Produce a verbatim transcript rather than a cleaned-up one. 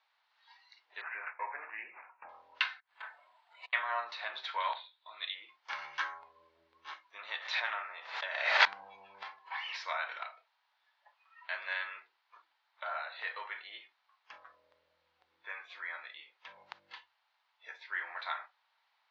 Just gonna open G, hammer on ten to twelve on the E, then hit ten on the A, and slide it up. And then uh, hit open E, then three on the E. Hit three one more time.